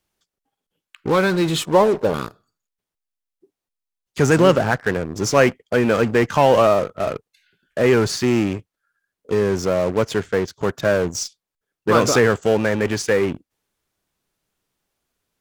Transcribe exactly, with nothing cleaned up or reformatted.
Why don't they just write that? Because they love acronyms. It's like, you know, like they call uh, uh A O C is uh what's her face Cortez. They right, don't say her full name. They just say